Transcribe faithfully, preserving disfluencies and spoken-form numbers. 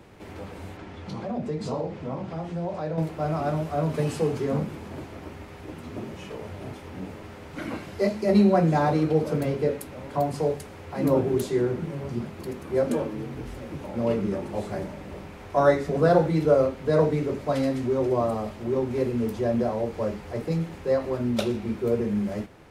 I don't think so. No, no, no I don't. I don't. I don't. I don't think so, Jim. A anyone not able to make it, council? I know who's here. Yep. No idea. Okay. All right. Well, that'll be the that'll be the plan. We'll uh, we'll get an agenda out, but I think that one would be good, and I